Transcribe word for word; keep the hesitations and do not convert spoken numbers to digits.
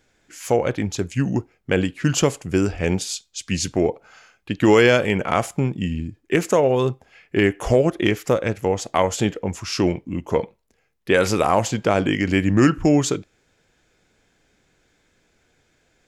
for at interviewe Malik Hyltoft ved hans spisebord. Det gjorde jeg en aften i efteråret, øh, kort efter at vores afsnit om fusion udkom. Det er altså et afsnit, der har ligget lidt i mølpose.